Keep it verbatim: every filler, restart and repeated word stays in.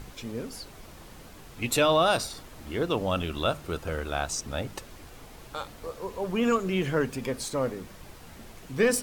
She is? You tell us. You're the one who left with her last night. Uh, we don't need her to get started. This